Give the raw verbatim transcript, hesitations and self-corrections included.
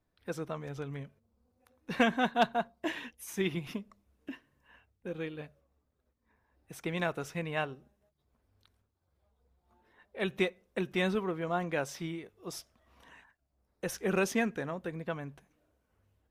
Ese también es el mío. Sí, terrible. Es que Minato es genial. Él, tie- él tiene su propio manga, sí. os- Es, es reciente, ¿no? Técnicamente.